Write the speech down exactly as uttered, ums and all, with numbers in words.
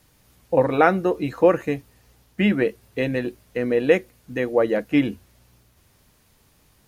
Orlando y Jorge vive en el Emelec de Guayaquil.